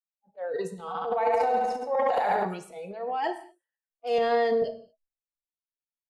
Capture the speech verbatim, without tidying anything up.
there is not the widespread support that everyone was saying there was. And